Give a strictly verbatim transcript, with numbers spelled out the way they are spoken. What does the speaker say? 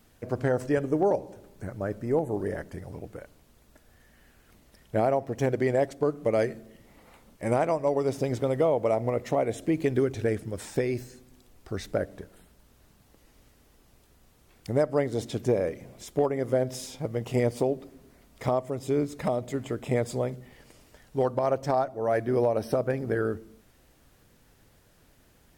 prepare for the end of the world. That might be overreacting a little bit. Now, I don't pretend to be an expert, but I, and I don't know where this thing's going to go, but I'm going to try to speak into it today from a faith perspective. And that brings us to today. Sporting events have been canceled. Conferences, concerts are canceling. Lord Botetourt, where I do a lot of subbing, they're